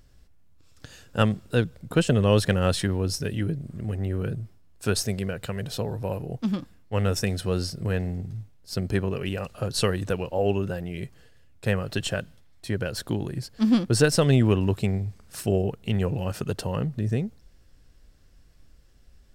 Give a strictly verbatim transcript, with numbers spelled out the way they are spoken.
Um, the question that I was going to ask you was that you would, when you were first thinking about coming to Soul Revival, mm-hmm. one of the things was when some people that were young, uh, sorry, that were older than you came up to chat to you about schoolies. Mm-hmm. Was that something you were looking for in your life at the time, do you think?